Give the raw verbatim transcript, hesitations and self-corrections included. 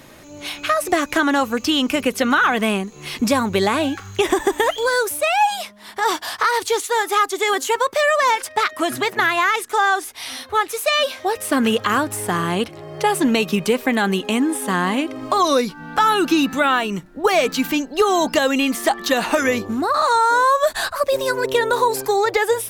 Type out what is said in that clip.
How's about coming over for tea and cooking tomorrow, then? Don't be late. Lucy! Oh, I've just learned how to do a triple pirouette backwards with my eyes closed. Want to see? What's on the outside doesn't make you different on the inside. Oi, bogey brain! Where do you think you're going in such a hurry? Mom! I'll be the only kid in the whole school that doesn't